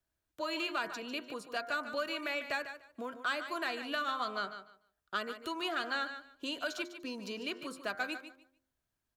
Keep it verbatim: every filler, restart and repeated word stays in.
पयलीं वाचिल्लीं पुस्तकां बरीं मेळटात म्हूण आयकून आयिल्लों हांव हांगां, आनी तुमी हांगां हीं अशीं पिंजिल्लीं पुस्तकां विक